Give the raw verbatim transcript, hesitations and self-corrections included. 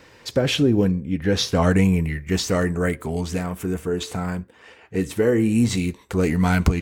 especially when you're just starting and you're just starting to write goals down for the first time. It's very easy to let your mind play